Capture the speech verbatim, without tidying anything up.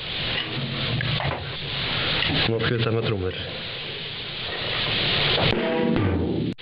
Nå skal vi se med trommer.